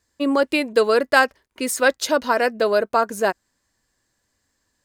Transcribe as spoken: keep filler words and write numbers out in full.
मतींत दवरतात की स्वच्छ भारत दवरपाक जाय.